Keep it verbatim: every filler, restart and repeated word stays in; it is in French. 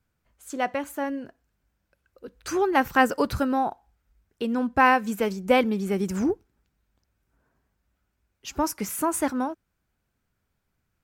Si la personne tourne la phrase autrement et non pas vis-à-vis d'elle mais vis-à-vis de vous, je pense que sincèrement,